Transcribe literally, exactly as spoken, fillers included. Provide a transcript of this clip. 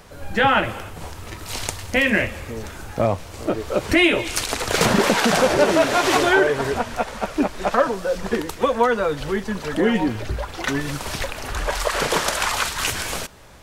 Johnny. Henry. Oh. Peel. Hurdled that dude. What were those? Weegens or Weegens. Weegens.